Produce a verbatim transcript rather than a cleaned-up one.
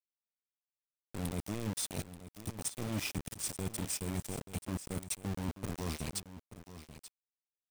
Мы надеемся, следующий председатель Совета эту инициативу продолжать.